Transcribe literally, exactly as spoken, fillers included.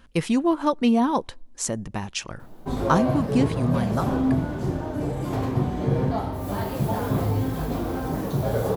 "If you will help me out," said the bachelor, "I will give you my luck."